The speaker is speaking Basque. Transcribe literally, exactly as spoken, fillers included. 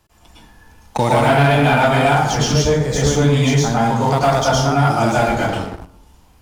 Koranaren arabera, Jesusek ez zuen inoiz nahikotasuna aldarrikatu.